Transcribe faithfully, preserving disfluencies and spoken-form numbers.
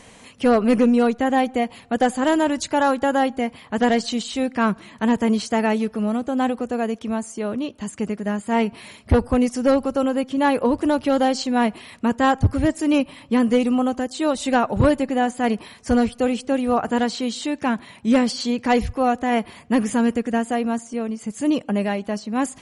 今日恵みをいただいて、またさらなる力をいただいて、新しい一週間、あなたに従い行くものとなることができますように助けてください。今日ここに集うことのできない多くの兄弟姉妹、また特別に病んでいる者たちを主が覚えてくださり、その一人一人を新しい一週間、癒し、回復を与え、慰めてくださいますように切にお願いいたします。